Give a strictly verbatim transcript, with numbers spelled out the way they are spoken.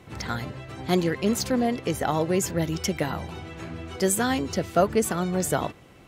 time, and your instrument is always ready to go. Designed to focus on results